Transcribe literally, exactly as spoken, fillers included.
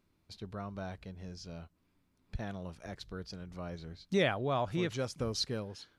Mister Brownback and his uh, panel of experts and advisors. Yeah, well, he for just those skills.